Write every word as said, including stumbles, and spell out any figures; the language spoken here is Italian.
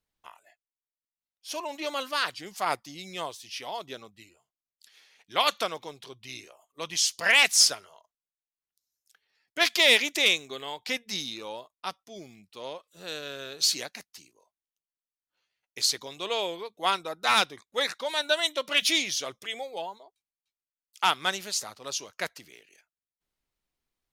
male. Sono un Dio malvagio, infatti gli gnostici odiano Dio, lottano contro Dio, lo disprezzano, perché ritengono che Dio, appunto, eh, sia cattivo. E secondo loro, quando ha dato quel comandamento preciso al primo uomo, ha manifestato la sua cattiveria.